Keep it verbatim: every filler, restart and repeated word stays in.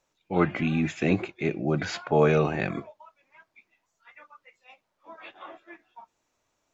Or do you think it would spoil him?